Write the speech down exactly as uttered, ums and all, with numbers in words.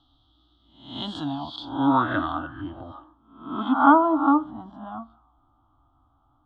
Ins and outs. We're working on it, people. Would you probably vote ins and outs?